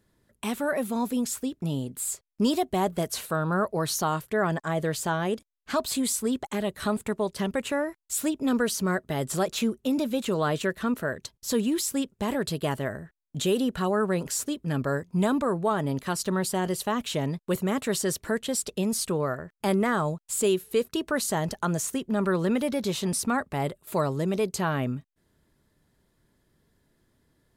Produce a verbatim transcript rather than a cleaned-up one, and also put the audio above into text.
Ever-evolving sleep needs. Need a bed that's firmer or softer on either side? Helps you sleep at a comfortable temperature? Sleep Number Smart Beds let you individualize your comfort, so you sleep better together. J D Power ranks Sleep Number number one in customer satisfaction with mattresses purchased in-store. And now, save fifty percent on the Sleep Number Limited Edition Smart Bed for a limited time.